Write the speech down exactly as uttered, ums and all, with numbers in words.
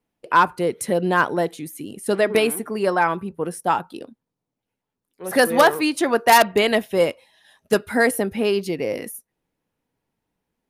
opted to not let you see. So they're mm-hmm. basically allowing people to stalk you. Because what feature would that benefit the person page it is?